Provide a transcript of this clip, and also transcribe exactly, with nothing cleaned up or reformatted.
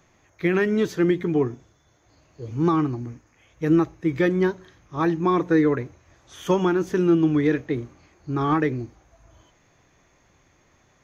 കിണഞ്ഞു ശ്രമിക്കുമ്പോൾ ഒന്നാണ് നമ്മൾ എന്ന തികഞ്ഞ ആത്മാർത്ഥതയോടെ സ്വമനസ്സിൽ നിന്നും ഉയരട്ടെ നാടെങ്ങും.